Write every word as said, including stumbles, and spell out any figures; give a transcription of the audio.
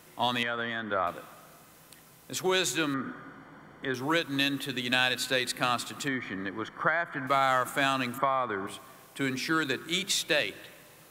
on the other end of it. This wisdom is written into the United States Constitution. It was crafted by our founding fathers to ensure that each state